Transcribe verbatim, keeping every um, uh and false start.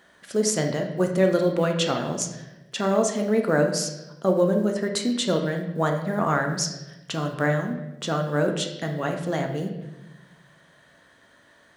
Flucinda, with their little boy Charles, Charles Henry Gross, a woman with her two children, one in her arms, John Brown, John Roach, and wife Lambie,